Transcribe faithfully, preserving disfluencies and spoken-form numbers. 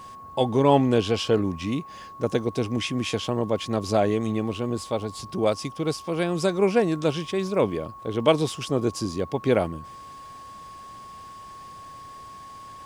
ogromne rzesze ludzi, dlatego też musimy się szanować nawzajem i nie możemy stwarzać sytuacji, które stwarzają zagrożenie dla życia i zdrowia. Także bardzo słuszna decyzja, popieramy.